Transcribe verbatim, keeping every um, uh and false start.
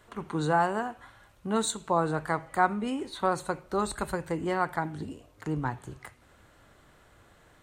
proposada no suposa cap canvi sobre els factors que afectarien el canvi climàtic.